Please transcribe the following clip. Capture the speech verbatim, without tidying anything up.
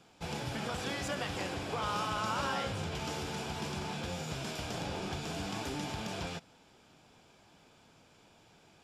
Because he's a neck and ride.